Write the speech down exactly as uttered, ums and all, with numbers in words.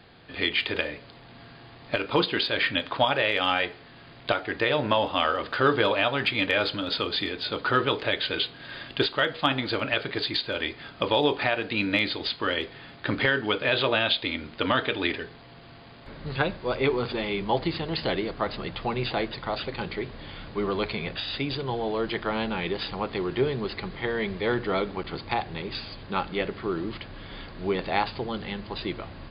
page today. At a poster session at Quad A I, Doctor Dale Mohar of Kerrville Allergy and Asthma Associates of Kerrville, Texas, described findings of an efficacy study of olopatadine nasal spray compared with azolastine, the market leader. Okay, well, it was a multi-center study, approximately twenty sites across the country. We were looking at seasonal allergic rhinitis, and what they were doing was comparing their drug, which was Patanase, not yet approved, with Astelin and placebo.